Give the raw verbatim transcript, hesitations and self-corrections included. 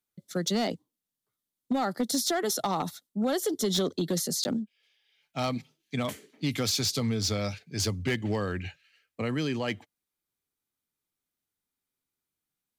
for today. Mark, to start us off, what is a digital ecosystem? Um, you know, ecosystem is a is a big word, but I really like